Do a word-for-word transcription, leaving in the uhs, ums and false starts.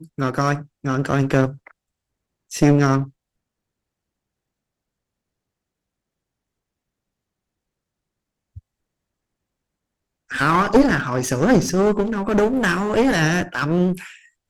Ngồi coi, ngon coi ăn cơm. Siêu ngon. Họ ý là hồi xưa hồi xưa cũng đâu có đúng đâu, ý là tầm